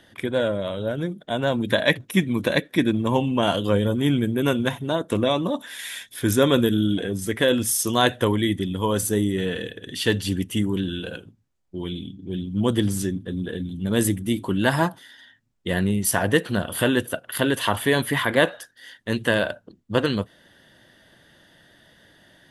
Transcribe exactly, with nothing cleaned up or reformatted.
كده يا غانم، انا متاكد متاكد ان هم غيرانين مننا ان احنا طلعنا في زمن ال- الذكاء الصناعي التوليدي، اللي هو زي شات جي بي تي وال وال والمودلز ال- ال- النماذج دي كلها. يعني ساعدتنا، خلت خلت حرفيا في حاجات انت بدل ما